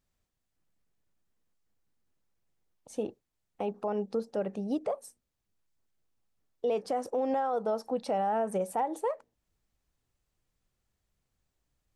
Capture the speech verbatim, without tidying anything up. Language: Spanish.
Sí, ahí pon tus tortillitas, le echas una o dos cucharadas de salsa